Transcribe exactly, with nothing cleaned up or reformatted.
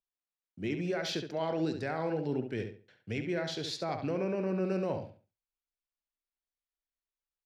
Maybe I should throttle it down a little bit. Maybe I should stop. No, no, no, no, no, no, no.